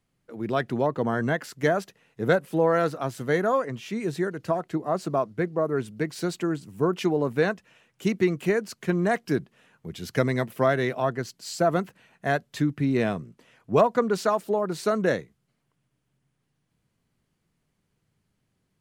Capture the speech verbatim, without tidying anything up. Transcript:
We'd like to welcome our next guest, Yvette Flores Acevedo, and she is here to talk to us about Big Brothers Big Sisters virtual event, Keeping Kids Connected, which is coming up Friday, August seventh at two p.m. Welcome to South Florida Sunday.